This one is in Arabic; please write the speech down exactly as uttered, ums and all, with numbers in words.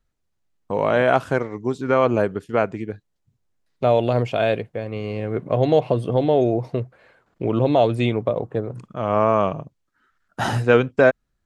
هو ايه اخر جزء ده ولا هيبقى فيه بعد كده؟ لا والله مش عارف يعني، بيبقى هما وحظ هما و... واللي هما عاوزينه بقى وكده. اه. طب انت